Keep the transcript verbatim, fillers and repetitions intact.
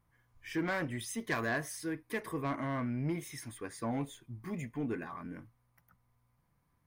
Chemin du Sicardas, quatre-vingt-un mille six cent soixante Bout-du-Pont-de-Larn